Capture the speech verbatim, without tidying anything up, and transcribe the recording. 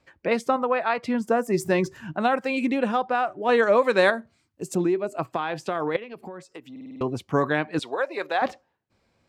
based on the way iTunes does these things. Another thing you can do to help out while you're over there is to leave us a five-star rating. Of course, if you feel this program is worthy of that,